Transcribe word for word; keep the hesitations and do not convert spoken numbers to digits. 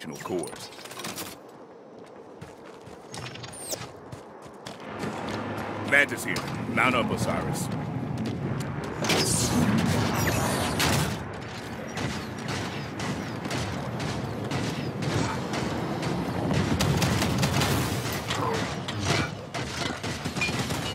cores. Mantis here. Mount up, Osiris.